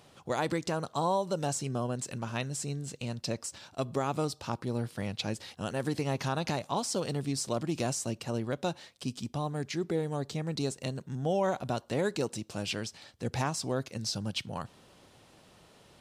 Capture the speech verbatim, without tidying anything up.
where I break down all the messy moments and behind-the-scenes antics of Bravo's popular franchise. And on Everything Iconic, I also interview celebrity guests like Kelly Ripa, Keke Palmer, Drew Barrymore, Cameron Diaz, and more about their guilty pleasures, their past work, and so much more.